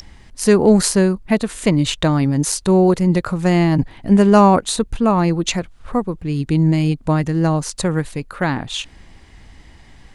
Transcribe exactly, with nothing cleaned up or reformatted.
Zoo also had a finished diamond stored in the cavern and a large supply which had probably been made by the last terrific crash.